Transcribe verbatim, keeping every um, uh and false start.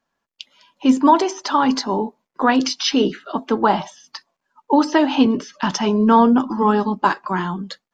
His modest title, Great Chief of the West, also hints at a non-royal background.